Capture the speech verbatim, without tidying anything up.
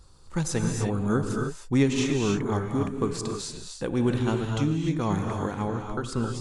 Pressing our mirth, we assured our good hostess that we would have due regard for our personal